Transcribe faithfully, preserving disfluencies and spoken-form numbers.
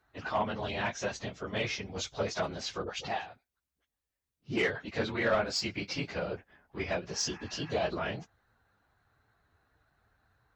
and commonly accessed information was placed on this first tab. Here, because we are on a C P T code, we have the C P T guidelines,